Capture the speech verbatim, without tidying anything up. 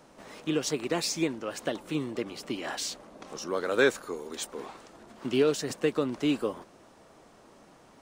Y lo seguirá siendo hasta el fin de mis días. Os lo agradezco, obispo. Dios esté contigo.